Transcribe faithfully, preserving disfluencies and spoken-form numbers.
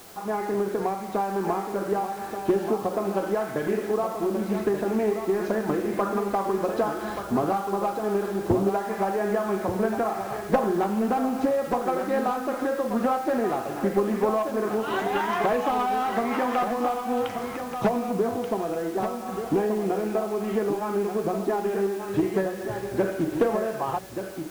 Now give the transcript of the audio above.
में आके मेरे से माफी चाहे, मैं माफ कर दिया, केस को खत्म कर दिया। डबीरपुरा पुलिस स्टेशन में एक केस है, महिदीपट्टनम का कोई बच्चा मजाक मजाक में मेरे को फोन मिला के गालियां दिया, मैं कंप्लेन करा। जब लंदन से पकड़ के ला सकते तो गुजरात से नहीं ला सकती पुलिस। बोलो आप मेरे को कैसा आया धमकियों का फोन? आपको कौन को बेवकूफ समझ रही क्या? नहीं, नरेंद्र मोदी के लोग मेरे को धमकियां दे रहे। ठीक है, जब इतने बड़े बाहर जब